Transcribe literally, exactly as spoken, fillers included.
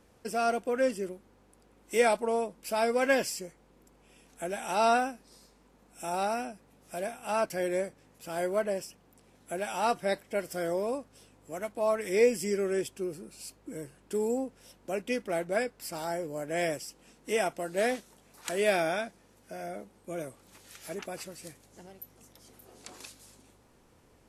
R upon એ zero એ આપણો સાય one S છે અને આ આ અને આ થઈને સાય વન એસ અને આ ફેક્ટર થયો one upon A zero raise to two multiplied by psi one S એ આપણને અહીંયા મળ્યો. આની પાછળ છે